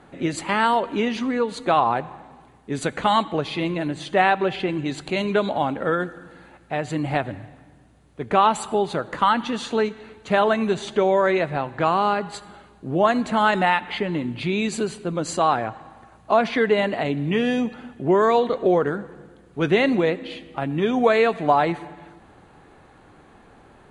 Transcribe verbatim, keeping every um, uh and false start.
is how Israel's God is accomplishing and establishing His kingdom on earth as in heaven. The Gospels are consciously telling the story of how God's one-time action in Jesus the Messiah ushered in a new world order within which a new way of life